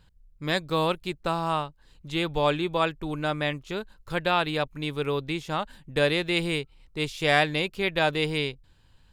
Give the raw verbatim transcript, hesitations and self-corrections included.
में गौर कीता हा जे वालीबाल टूर्नामैंट च खढारी अपनी बरोधी शा डरे दे हे ते शैल नेईं खेढा दे हे।